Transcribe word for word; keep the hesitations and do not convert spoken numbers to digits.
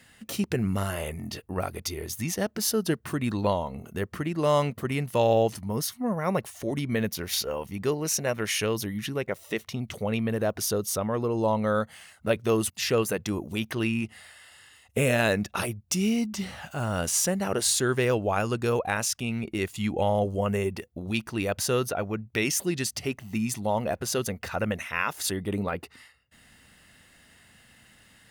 Keep in mind, Rocketeers, these episodes are pretty long. They're pretty long, pretty involved. Most of them are around like forty minutes or so. If you go listen to other shows, they're usually like a fifteen, twenty minute episode. Some are a little longer, like those shows that do it weekly. And I did uh, send out a survey a while ago asking if you all wanted weekly episodes. I would basically just take these long episodes and cut them in half. So you're getting like